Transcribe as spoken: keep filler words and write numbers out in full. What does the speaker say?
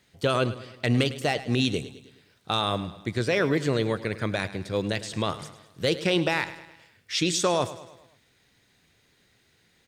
done and make that meeting. Um, because they originally weren't going to come back until next month. They came back. She saw